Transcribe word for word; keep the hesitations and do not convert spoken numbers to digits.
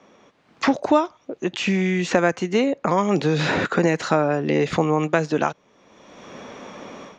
Pourquoi tu ça va t'aider, hein, de connaître, heu, les fondements de base de l'art